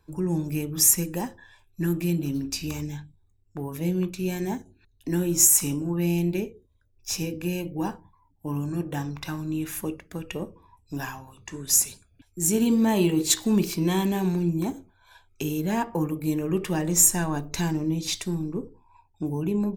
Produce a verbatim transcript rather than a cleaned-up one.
gulunga e Busega n'ogenda e Mityana. Bw'ova e Mityana n'oyisa e Mubende, Kyegeegwa, olwo n'odda mu tawuni y'e Fort Portal ng'awo otuuse. Ziri mayiro kikumi kinaana mu nnya era olugendo lutwala essaawa ttaano n'ekitundu ng'oli mu